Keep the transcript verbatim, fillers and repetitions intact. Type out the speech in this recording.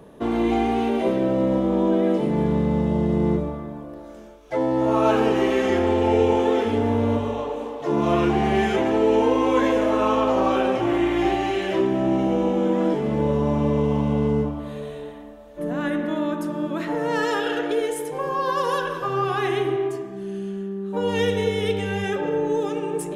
Heilige und